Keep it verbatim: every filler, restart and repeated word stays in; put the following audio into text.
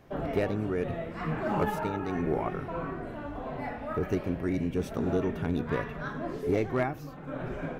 getting rid of standing water so that they can breathe in just a little tiny bit. The egg grafts